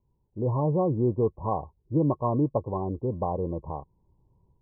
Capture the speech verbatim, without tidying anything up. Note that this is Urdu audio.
لہٰذا یہ جو تھا یہ مقامی پکوان کے بارے میں تھا۔